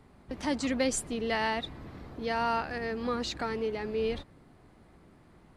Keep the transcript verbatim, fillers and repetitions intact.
Təcrübə istəyirlər, ya maaş qane eləmir.